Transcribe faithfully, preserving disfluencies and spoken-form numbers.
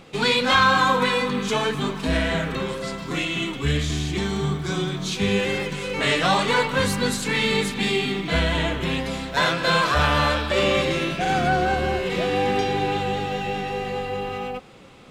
We now in joyful carols, we wish you good cheer. May all your Christmas trees be merry and a happy